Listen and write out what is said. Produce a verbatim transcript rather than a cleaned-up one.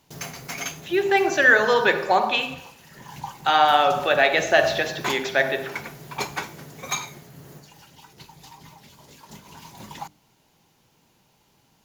A few things that are a little bit clunky, uh, but I guess that's just to be expected.